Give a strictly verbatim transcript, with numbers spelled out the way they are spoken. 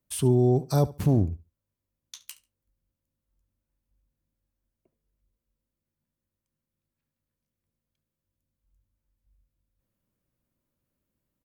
so apple.